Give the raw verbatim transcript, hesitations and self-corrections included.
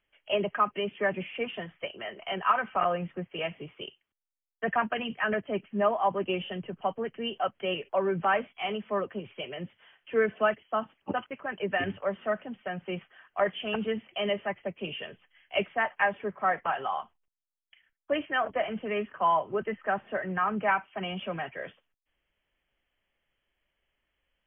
in the company's registration statement and other filings with the S E C. The company undertakes no obligation to publicly update or revise any forward-looking statements to reflect subsequent events or circumstances or changes in its expectations, except as required by law. Please note that in today's call, we'll discuss certain non-GAAP financial measures.